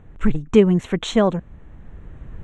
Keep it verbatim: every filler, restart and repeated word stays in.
Pretty doings for children.